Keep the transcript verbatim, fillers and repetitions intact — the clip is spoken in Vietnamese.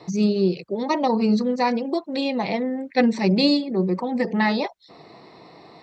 Gì cũng bắt đầu hình dung ra những bước đi mà em cần phải đi đối với công việc này á.